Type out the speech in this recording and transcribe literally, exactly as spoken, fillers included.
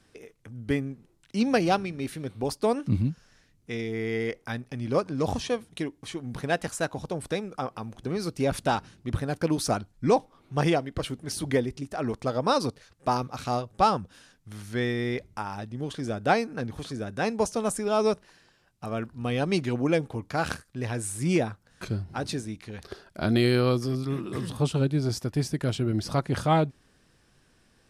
אם מיאמי מעיפים את בוסטון, אני לא חושב, כאילו, מבחינת יחסי הכוחות המופתעים, המוקדמים הזאת תהיה הפתעה, מבחינת כדורסל. לא, מיאמי פשוט מסוגלת להתעלות לרמה הזאת, פעם אחר פעם. והדימור שלי זה עדיין, אני חושב שלי זה עדיין בוסטון לסדרה הזאת, אבל מיאמי יגרמו להם כל כך להזיע, עד שזה יקרה. אני זוכר שראיתי איזו סטטיסטיקה שבמשחק אחד,